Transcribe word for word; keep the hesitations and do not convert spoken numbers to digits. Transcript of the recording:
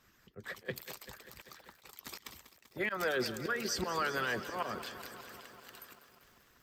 Okay. Damn, that is way smaller than I thought.